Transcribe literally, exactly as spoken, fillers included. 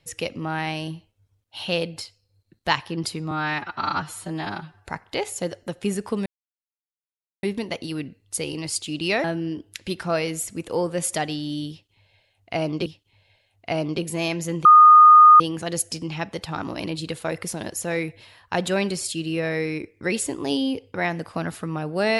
get my head back into my asana practice, so the, the physical movement that you would see in a studio, um, because with all the study and and exams and things, I just didn't have the time or energy to focus on it. So I joined a studio recently around the corner from my work.